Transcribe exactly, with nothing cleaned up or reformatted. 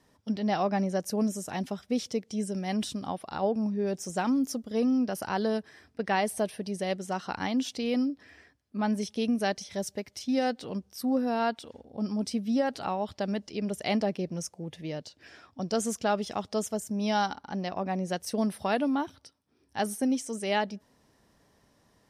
Und in der Organisation ist es einfach wichtig, diese Menschen auf Augenhöhe zusammenzubringen, dass alle begeistert für dieselbe Sache einstehen, man sich gegenseitig respektiert und zuhört und motiviert auch, damit eben das Endergebnis gut wird. Und das ist, glaube ich, auch das, was mir an der Organisation Freude macht. Also es sind nicht so sehr die